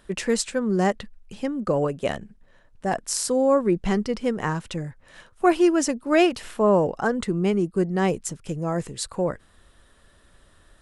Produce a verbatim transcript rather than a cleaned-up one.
Sir Tristram let him go again, that sore repented him after, for he was a great foe unto many good knights of King Arthur's court.